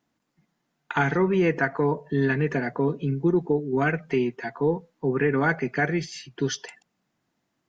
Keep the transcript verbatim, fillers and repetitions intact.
Harrobietako lanetarako inguruko uharteetako obreroak ekarri zituzten.